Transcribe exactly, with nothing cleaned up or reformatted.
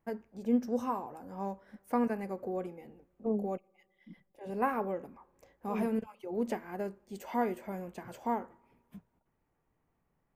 它已经煮好了，然后放在那个锅里面，嗯锅里面就是辣味儿的嘛。然后还有嗯那种油炸的一串儿一串儿那种炸串儿，